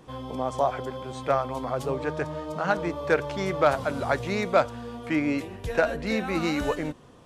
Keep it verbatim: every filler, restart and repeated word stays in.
ومع صاحب البستان ومع زوجته، ما هذه التركيبة العجيبة في تأديبه وإمكانه